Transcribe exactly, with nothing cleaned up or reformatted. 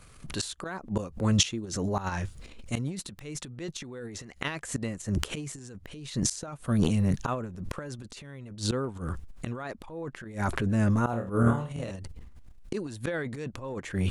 a scrapbook when she was alive and used to paste obituaries and accidents and cases of patients suffering in it out of the Presbyterian Observer and write poetry after them out of her own head. It was very good poetry.